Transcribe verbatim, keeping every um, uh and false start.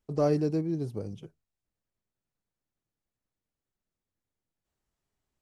dahil edebiliriz bence.